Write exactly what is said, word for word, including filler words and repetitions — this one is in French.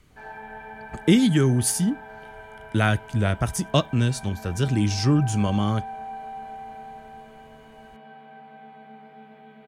Et il y a aussi la, la partie hotness, donc c'est-à-dire les jeux du moment.